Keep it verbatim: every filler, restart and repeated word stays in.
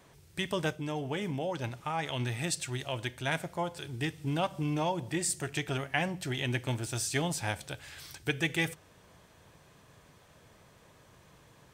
People that know way more than I on the history of the clavichord did not know this particular entry in the Konversationshefte, but they gave